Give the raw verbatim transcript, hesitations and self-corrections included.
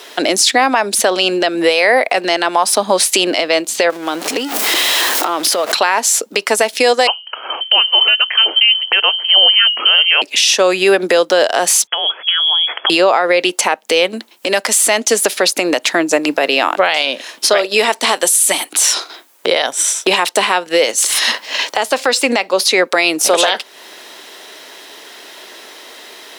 on Instagram. I'm selling them there, and then I'm also hosting events there monthly. Um, so a class, because I feel like show you and build a, a you already tapped in, you know, because scent is the first thing that turns anybody on. Right. So right. you have to have the scent. Yes. You have to have this. That's the first thing that goes to your brain. So, okay. like,